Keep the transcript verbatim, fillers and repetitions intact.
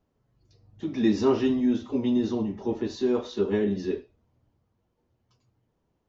Toutes les ingénieuses combinaisons du professeur se réalisaient.